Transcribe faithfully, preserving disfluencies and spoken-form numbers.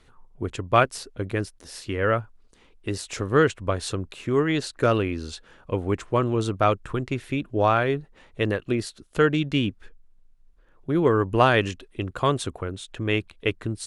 which abuts against the Sierra, is traversed by some curious gullies, of which one was about twenty feet wide and at least thirty deep. We were obliged, in consequence, to make a considerable